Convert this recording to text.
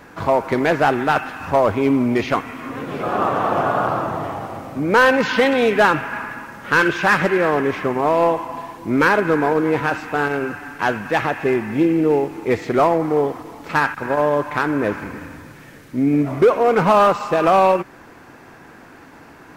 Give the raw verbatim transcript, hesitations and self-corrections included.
خاک مذلت خواهیم نشان. من شنیدم همشهریان شما مردمانی هستند از جهت دین و اسلام و تقوا کم نظیر، به آنها سلام